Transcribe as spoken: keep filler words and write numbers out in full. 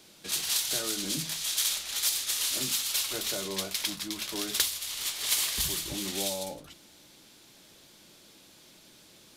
experiment, and perhaps I will have good use for it. Put it on the wall.